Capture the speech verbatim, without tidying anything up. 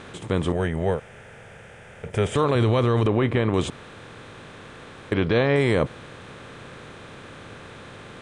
Depends on where you were. But, uh, certainly the weather over the weekend was today. Uh,